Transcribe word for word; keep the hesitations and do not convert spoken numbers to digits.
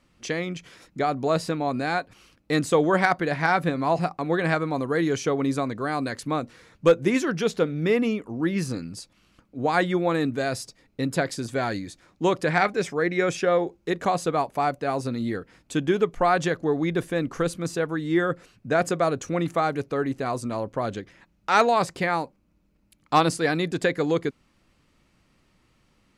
change. God bless him on that. And so we're happy to have him. I'll ha- we're going to have him on the radio show when he's on the ground next month. But these are just a many reasons why you want to invest in Texas Values. Look, to have this radio show, it costs about five thousand dollars a year. To do the project where we defend Christmas every year, that's about a twenty-five thousand to thirty thousand dollars project. I lost count. Honestly, I need to take a look at